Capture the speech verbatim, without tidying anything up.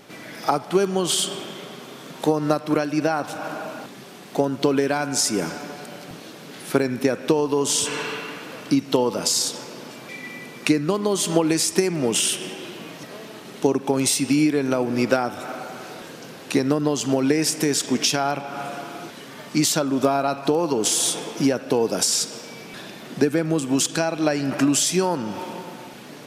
Actuemos con naturalidad, con tolerancia, frente a todos y todas. Que no nos molestemos por coincidir en la unidad, que no nos moleste escuchar y saludar a todos y a todas. Debemos buscar la inclusión